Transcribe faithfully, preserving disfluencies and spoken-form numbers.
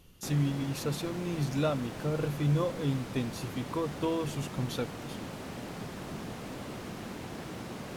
La civilización islámica refinó e intensificó todos sus conceptos.